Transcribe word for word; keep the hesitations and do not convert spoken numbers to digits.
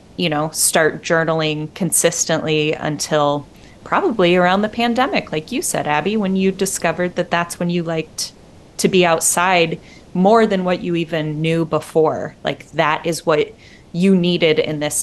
you know, start journaling consistently until probably around the pandemic, like you said, Abby, when you discovered that that's when you liked to be outside more than what you even knew before. Like that is what you needed in this